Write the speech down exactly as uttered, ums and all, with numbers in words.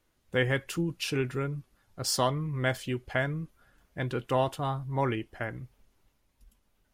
They had two children, a son, Matthew Penn, and a daughter, Molly Penn.